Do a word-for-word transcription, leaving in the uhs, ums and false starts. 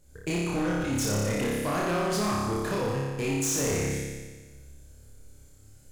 eight corner pizza and get five dollars off with code eight save.